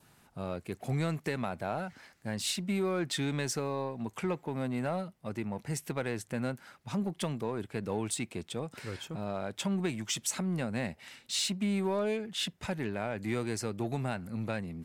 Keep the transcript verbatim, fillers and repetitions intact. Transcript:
어, 이렇게 공연 때마다 한 십이월 즈음에서 뭐 클럽 공연이나 어디 뭐 페스티벌에 했을 때는 한 곡 정도 이렇게 넣을 수 있겠죠. 그렇죠. 어, 천구백육십삼 년에 십이월 십팔일 날 뉴욕에서 녹음한 음반입니다.